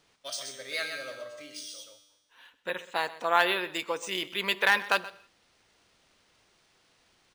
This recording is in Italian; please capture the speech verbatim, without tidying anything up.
o sei per anni di lavoro fisso. Perfetto, allora io le dico sì, i primi trenta